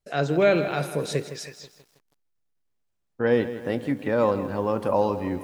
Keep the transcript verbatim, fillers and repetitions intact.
as well as for citizens. Great. Thank you, Gail, and hello to all of you.